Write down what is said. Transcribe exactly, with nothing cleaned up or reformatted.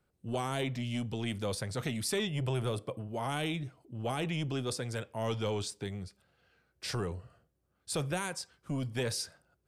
Why do you believe those things? Okay, you say you believe those, but why, why do you believe those things, and are those things true? So that's who this